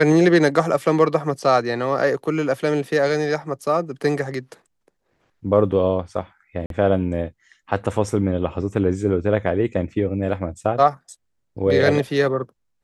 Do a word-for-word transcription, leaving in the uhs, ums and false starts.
المغنيين اللي بينجحوا الافلام برضه احمد سعد، يعني هو أي كل الافلام اللي فيها اغاني لاحمد سعد بتنجح جدا. برضو اه صح يعني فعلا. آه، حتى فاصل من اللحظات اللذيذة اللي قلت لك عليه كان فيه أغنية لأحمد سعد. صح، و بيغني فيها برضه.